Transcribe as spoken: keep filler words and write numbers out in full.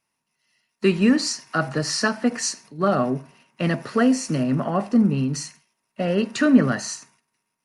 The use of the suffix "lo" in a place name often means a tumulus.